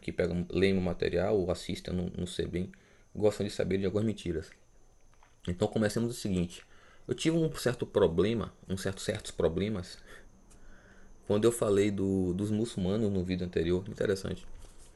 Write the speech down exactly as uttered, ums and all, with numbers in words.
que pegam, leem o material ou assistem no, no SEBEM, gostam de saber de algumas mentiras. Então comecemos o seguinte: eu tive um certo problema, um certo, certos problemas, quando eu falei do, dos muçulmanos no vídeo anterior. Interessante.